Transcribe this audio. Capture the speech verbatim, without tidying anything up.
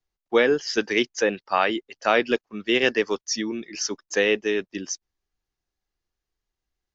Quel sedrezza en pei e teidla cun vera devoziun il succeder dils